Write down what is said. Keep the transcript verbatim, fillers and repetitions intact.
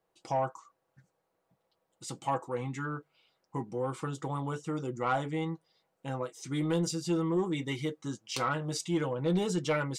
park, it's a park ranger. Her boyfriend's going with her. They're driving, and like three minutes into the movie, they hit this giant mosquito, and it is a giant